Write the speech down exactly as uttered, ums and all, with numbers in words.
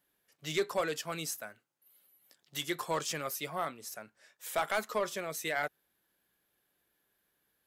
دیگه کالج ها نیستن، دیگه کارشناسی ها هم نیستن، فقط کارشناسی